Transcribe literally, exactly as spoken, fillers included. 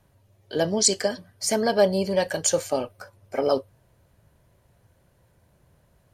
La música sembla venir d'una cançó folk, però l'autor